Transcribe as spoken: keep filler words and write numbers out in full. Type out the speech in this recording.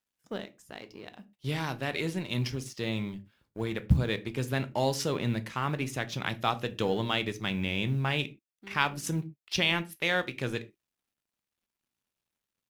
clicks idea. Yeah, that is an interesting way to put it, because then also in the comedy section, I thought that Dolomite Is My Name might mm-hmm. have some chance there, because it